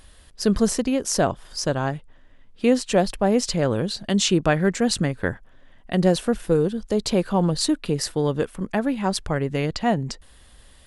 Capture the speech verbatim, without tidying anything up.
"Simplicity itself," said I. "He is dressed by his tailors, and she by her dressmaker. And as for food, they take home a suitcase full of it from every house party they attend."